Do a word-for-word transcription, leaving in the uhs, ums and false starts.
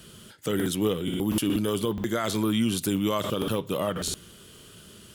thirty as well. You know, we, you know, there's no big guys and little users thing. We all try to help the artists.